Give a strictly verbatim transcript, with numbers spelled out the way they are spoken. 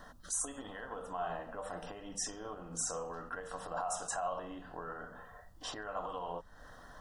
sleeping here with my girlfriend Katie too, and so we're grateful for the hospitality. We're here on a little